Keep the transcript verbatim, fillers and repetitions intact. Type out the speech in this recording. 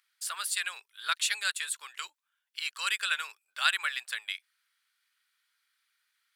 సమస్యను లక్ష్యంగా చేసుకుంటూ ఈ కోరికలను దారి మళ్లించండి.